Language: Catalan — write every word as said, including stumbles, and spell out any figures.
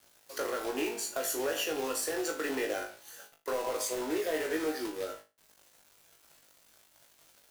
Els tarragonins assoleixen l'ascens a primera, però el barceloní gairebé no juga.